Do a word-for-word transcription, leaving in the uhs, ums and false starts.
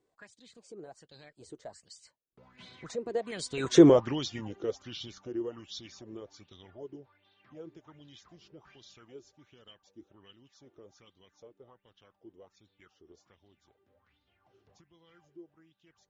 Кастрычник семнадцатага і сучаснасць. У чым падабенства і ў чым адрозненне кастрычніцкай рэвалюцыі семнадцатага году і антыкамуністычных постсавецкіх і арабскіх рэвалюцый канца двадцатага, пачатку двадцать першага стагоддзя? Ці бываюць добрыя і кепскія